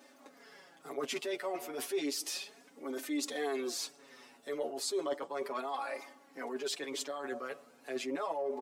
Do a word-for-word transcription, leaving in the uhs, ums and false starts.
And what you take home from the feast, when the feast ends, in what will seem like a blink of an eye. You know, we're just getting started, but as you know,